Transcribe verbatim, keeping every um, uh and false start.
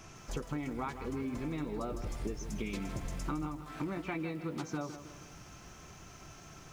Start playing Rocket League. The man loves this game. I don't know. I'm gonna try and get into it myself.